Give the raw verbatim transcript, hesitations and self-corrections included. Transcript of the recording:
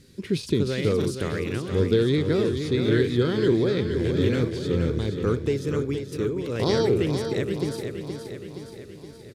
Interesting. Because I am a star, you know. Well, there you go. See, you're, you're on your way. Man. You know, uh, my birthday's in a week too. Like oh, everything's, everything's, everything's, everything's.